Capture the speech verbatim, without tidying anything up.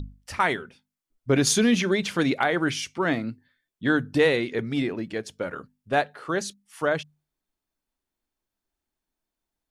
tired. But as soon as you reach for the Irish Spring, your day immediately gets better. That crisp, fresh